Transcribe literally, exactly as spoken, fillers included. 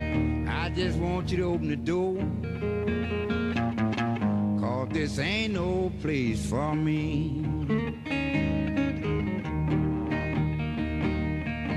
I just want you to open the door, 'cause this ain't no place for me.